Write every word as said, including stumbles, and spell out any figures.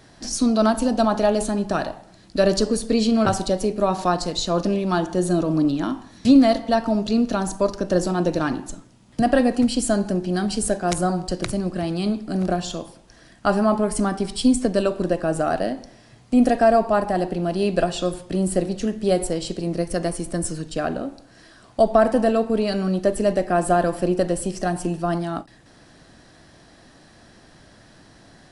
sunt donațiile de materiale sanitare, deoarece cu sprijinul Asociației Pro-Afaceri și a Ordinului Maltez în România, vineri pleacă un prim transport către zona de graniță. Ne pregătim și să întâmpinăm și să cazăm cetățenii ucraineni în Brașov. Avem aproximativ cinci sute de locuri de cazare, dintre care o parte ale Primăriei Brașov prin Serviciul Piețe și prin Direcția de Asistență Socială, o parte de locuri în unitățile de cazare oferite de S I F Transilvania.